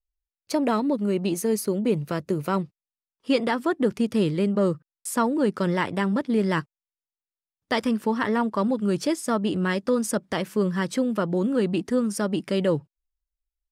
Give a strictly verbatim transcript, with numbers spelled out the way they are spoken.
Trong đó một người bị rơi xuống biển và tử vong. Hiện đã vớt được thi thể lên bờ, sáu người còn lại đang mất liên lạc. Tại thành phố Hạ Long có một người chết do bị mái tôn sập tại phường Hà Trung và bốn người bị thương do bị cây đổ.